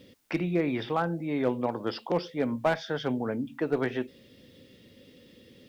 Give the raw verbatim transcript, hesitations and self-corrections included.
Cria a Islàndia i el nord d'Escòcia en basses amb una mica de vegetació.